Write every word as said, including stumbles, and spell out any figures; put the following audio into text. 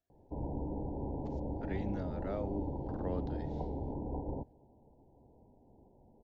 Рина Рау роды.